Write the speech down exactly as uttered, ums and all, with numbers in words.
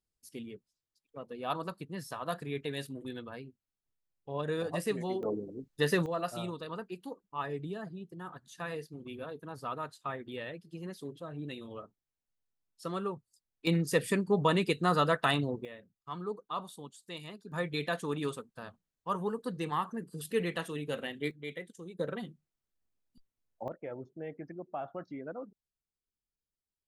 इसके लिए बात है यार, मतलब कितने ज्यादा क्रिएटिव है इस मूवी में भाई। और जैसे वो जैसे वो वाला सीन होता है, मतलब एक तो आइडिया ही इतना अच्छा है इस मूवी का, इतना ज्यादा अच्छा आइडिया है कि किसी ने सोचा ही नहीं होगा। समझ लो इंसेप्शन को बने कितना ज्यादा टाइम हो गया है, हम लोग अब सोचते हैं कि भाई डेटा चोरी हो सकता है, और वो लोग तो दिमाग में घुस के डेटा चोरी कर रहे हैं, डे, डेटा ही तो चोरी कर रहे हैं। और क्या, उसमें किसी को पासवर्ड चाहिए था ना,